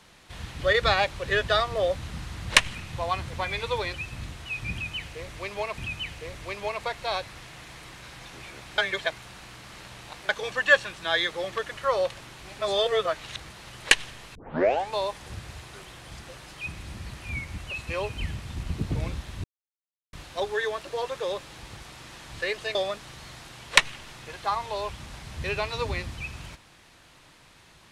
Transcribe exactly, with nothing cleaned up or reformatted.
Play it back, but hit it down low. If, I want, if I'm into the wind, okay, wind, won't, okay, wind won't affect that. I'm not going for distance now, you're going for control. No, over that. Low. Still going out where you want the ball to go. Same thing going. Hit it down low. Hit it under the wind.